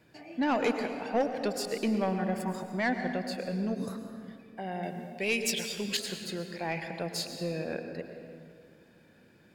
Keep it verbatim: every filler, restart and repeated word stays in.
Nou, ik hoop dat de inwoner daarvan gaat merken dat we een nog uh, betere groenstructuur krijgen. Dat de, de